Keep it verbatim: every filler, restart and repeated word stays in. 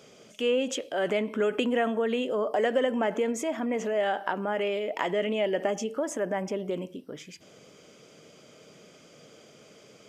Sketch then floating rangoli और अलग अलग माध्यम से हमने हमारे आदरणीय लता जी को श्रद्धांजलि देने की कोशिश की।